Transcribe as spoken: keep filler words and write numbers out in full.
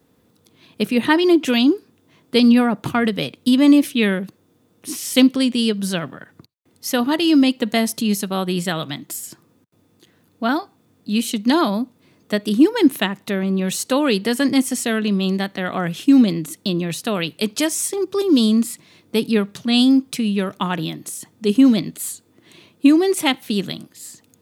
If you're having a dream, then you're a part of it, even if you're simply the observer. So how do you make the best use of all these elements? Well, you should know that the human factor in your story doesn't necessarily mean that there are humans in your story. It just simply means that you're playing to your audience, the humans. Humans have feelings.